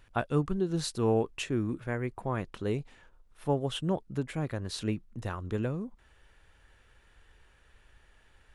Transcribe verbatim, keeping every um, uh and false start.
I opened the door too very quietly, for was not the dragon asleep down below?